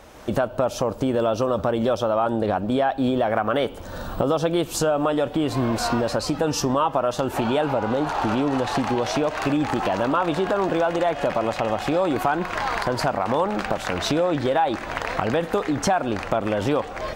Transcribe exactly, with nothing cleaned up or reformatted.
per sortir de la zona perillosa davant de Gandia i la Gramenet. Els dos equips mallorquins necessiten sumar, però és el filial vermell qui viu una situació crítica. Demà visiten un rival directe per la salvació i ho fan sense Ramon per sanció i Gerai, Alberto i Charlie per lesió.